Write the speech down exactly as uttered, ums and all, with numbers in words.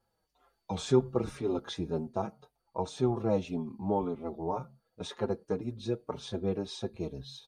El seu perfil accidentat, el seu règim molt irregular, es caracteritza per severes sequeres.